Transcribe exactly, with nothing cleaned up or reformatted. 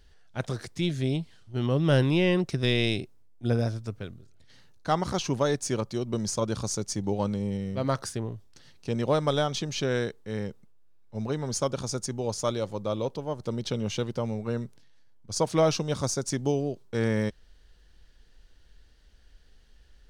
אטרקטיבי ומאוד מעניין כדי לדעת לטפל בזה. כמה חשובה יצירתיות במשרד יחסי ציבור? אני... במקסימום. כי אני רואה מלא אנשים שאומרים, המשרד יחסי ציבור עושה לי עבודה לא טובה, ותמיד שאני יושב איתם אומרים, בסוף לא היה שום יחסי ציבור...